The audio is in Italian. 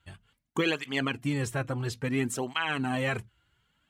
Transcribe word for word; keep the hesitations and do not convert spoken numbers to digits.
Quella di Mia Martina è stata un'esperienza umana e artistica